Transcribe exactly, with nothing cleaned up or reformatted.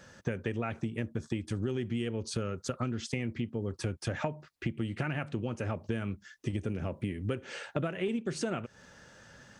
that they lack the empathy to really be able to, to understand people or to, to help people. You kind of have to want to help them to get them to help you. But about eighty percent of it